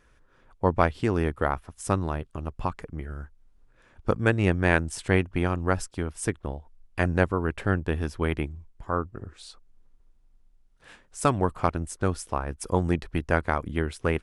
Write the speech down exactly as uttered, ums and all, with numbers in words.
or by heliograph of sunlight on a pocket mirror. But many a man strayed beyond rescue of signal and never returned to his waiting partners. Some were caught in snowslides only to be dug out years later.